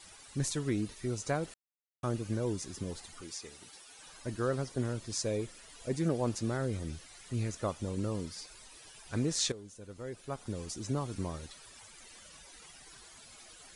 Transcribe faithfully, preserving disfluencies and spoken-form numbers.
Mister Reed feels doubtful what kind of nose is most appreciated. A girl has been heard to say, "I do not want to marry him, he has got no nose." And this shows that a very flat nose is not admired.